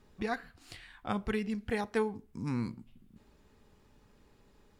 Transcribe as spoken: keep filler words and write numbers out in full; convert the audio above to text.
бях а, при един приятел. М-